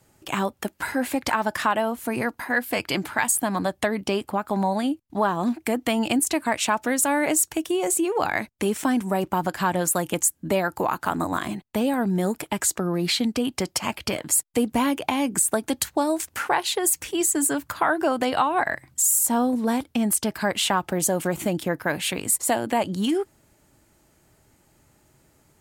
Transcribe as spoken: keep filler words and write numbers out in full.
out the perfect avocado for your perfect impress them on the third date guacamole? Well, good thing Instacart shoppers are as picky as you are. They find ripe avocados like it's their guac on the line. They are milk expiration date detectives. They bag eggs like the twelve precious pieces of cargo they are. So let Instacart shoppers overthink your groceries so that you